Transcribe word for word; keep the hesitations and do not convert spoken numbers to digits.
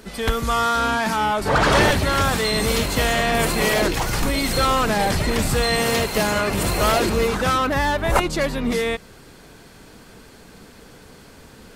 To my house, there's not any chairs here. Please don't ask to sit down, cause we don't have any chairs in here.